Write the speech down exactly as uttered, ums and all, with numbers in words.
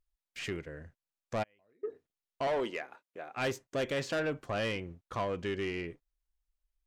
shooter. Like, oh yeah, yeah. I like I started playing Call of Duty